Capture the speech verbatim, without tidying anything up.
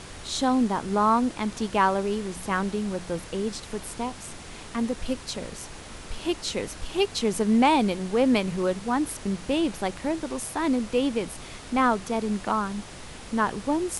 shown that long, empty gallery resounding with those aged footsteps, and the pictures, pictures, pictures of men and women who had once been babes like her little son and David's, now dead and gone. Not one